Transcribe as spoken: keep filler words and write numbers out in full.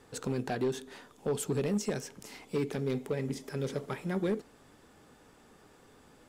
los comentarios o sugerencias. Eh, también pueden visitar nuestra página web